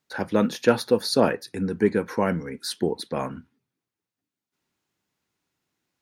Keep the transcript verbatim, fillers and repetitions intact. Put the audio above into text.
have lunch just off-site in the bigger primary sports barn.